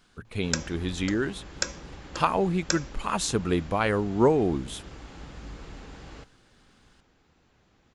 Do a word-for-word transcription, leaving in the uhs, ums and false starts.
came to his ears. How he could possibly buy a rose